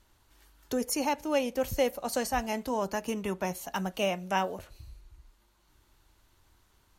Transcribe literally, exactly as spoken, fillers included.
Dwyt ti heb ddweud wrthyf os oes angen dod ag unrhyw beth am y gêm fawr.